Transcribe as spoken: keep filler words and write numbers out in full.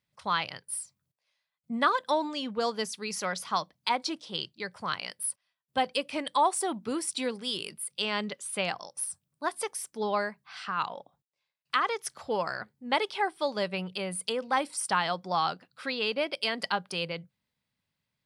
clients. Not only will this resource help educate your clients, but it can also boost your leads and sales. Let's explore how. At its core, Medicare Full Living is a lifestyle blog created and updated